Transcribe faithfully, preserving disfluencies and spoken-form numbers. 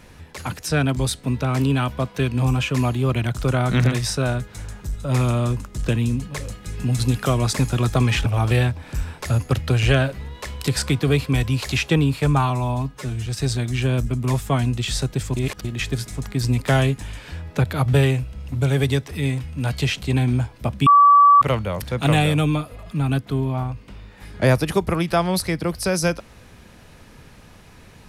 akce nebo spontánní nápad jednoho našeho mladého redaktora, mm-hmm. který se, který mu vznikla vlastně tato myšl v hlavě, protože těch skateových médiích tištěných je málo, takže si řekl, že by bylo fajn, když se ty fotky, když ty fotky vznikají, tak aby byly vidět i na těštěném papíru. Pravda, to je pravda. A ne jenom na netu. A, a já teďko prolítávám skaterock tečka cé zet